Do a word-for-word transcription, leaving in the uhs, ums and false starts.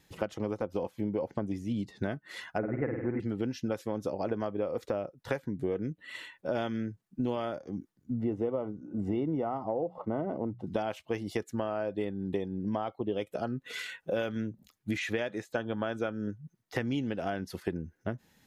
ich gerade schon gesagt habe, so oft wie oft man sich sieht. Ne? Also sicherlich würde ich mir wünschen, dass wir uns auch alle mal wieder öfter treffen würden. Ähm, nur wir selber sehen ja auch, ne, und da spreche ich jetzt mal den, den Marco direkt an, ähm, wie schwer es ist, dann gemeinsam einen Termin mit allen zu finden. Ne?